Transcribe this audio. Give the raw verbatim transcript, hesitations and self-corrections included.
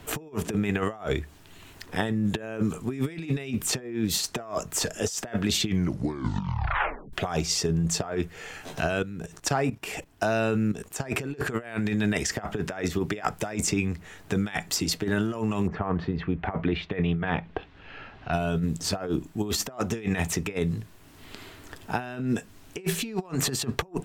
four of them in a row. And um, we really need to start establishing place. And so um, take um, take a look around in the next couple of days. We'll be updating the maps. It's been a long, long time since we published any map. Um, so we'll start doing that again. Um, if you want to support